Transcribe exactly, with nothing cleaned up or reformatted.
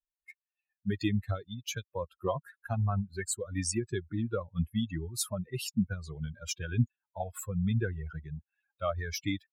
Mit dem K I-Chatbot Grok kann man sexualisierte Bilder und Videos von echten Personen erstellen, auch von Minderjährigen. Daher steht